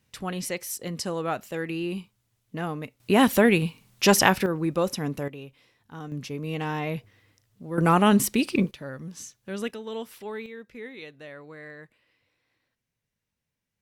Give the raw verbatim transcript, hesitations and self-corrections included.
twenty-six until about thirty. No, yeah, thirty. Just after we both turned thirty, um, Jamie and I were not on speaking terms. There was like a little four-year period there where